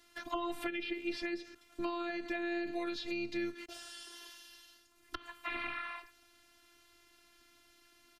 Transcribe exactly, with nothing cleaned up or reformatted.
I'll finish it, he says. My dad, what does he do?